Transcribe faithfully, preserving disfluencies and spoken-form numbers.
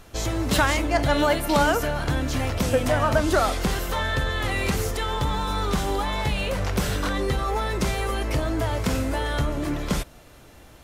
Try and get them legs low, but don't let them drop.